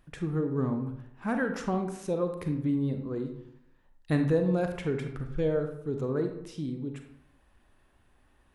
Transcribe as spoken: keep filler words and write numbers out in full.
to her room, had her trunk settled conveniently, and then left her to prepare for the late tea which